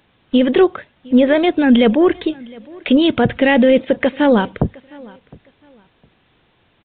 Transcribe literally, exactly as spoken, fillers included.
И вдруг, незаметно для Бурки, к ней подкрадывается косолап.